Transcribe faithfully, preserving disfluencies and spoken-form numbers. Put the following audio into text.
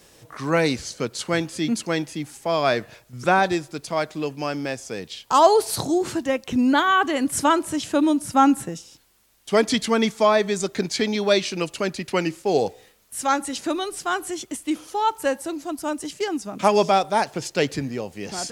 Grace for twenty twenty-five. That is the title of my message. Ausrufe der Gnade in zwanzig fünfundzwanzig. twenty twenty-five is a continuation of twenty twenty-four. zwanzig fünfundzwanzig ist die Fortsetzung von zwanzig vierundzwanzig. How about that for stating the obvious?